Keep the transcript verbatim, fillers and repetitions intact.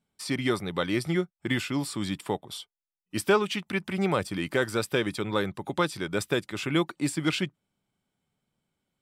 с серьезной болезнью решил сузить фокус. И стал учить предпринимателей, как заставить онлайн-покупателя достать кошелек и совершить